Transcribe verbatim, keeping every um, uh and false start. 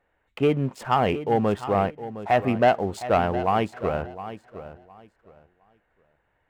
Skin tight, almost like heavy metal style lycra.